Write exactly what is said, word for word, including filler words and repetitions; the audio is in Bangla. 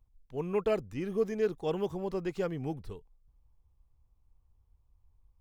পণ্যটার দীর্ঘদিনের কর্মক্ষমতা দেখে আমি মুগ্ধ।